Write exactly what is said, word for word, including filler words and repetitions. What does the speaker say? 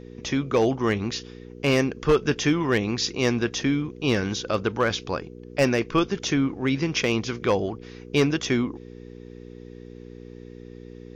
two gold rings, and put the two rings in the two ends of the breastplate. And they put the two wreathen chains of gold in the two